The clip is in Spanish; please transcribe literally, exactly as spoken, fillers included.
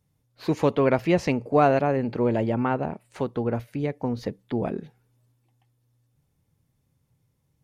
Su fotografía se encuadra dentro de la llamada fotografía conceptual.